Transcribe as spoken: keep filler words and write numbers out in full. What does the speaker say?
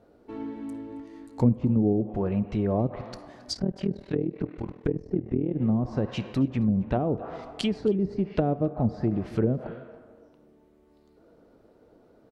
Continuou, porém, Teócrito, satisfeito por perceber nossa atitude mental, que solicitava conselho franco.